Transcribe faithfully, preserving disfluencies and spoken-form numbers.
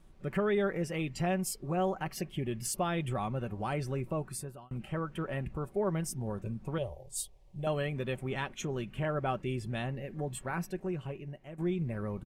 The Courier is a tense, well-executed spy drama that wisely focuses on character and performance more than thrills, knowing that if we actually care about these men, it will drastically heighten every narrowed